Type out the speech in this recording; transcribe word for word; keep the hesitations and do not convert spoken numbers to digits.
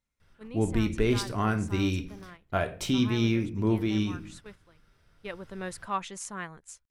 will be based on the uh, T V movie. Yet with the most cautious silence.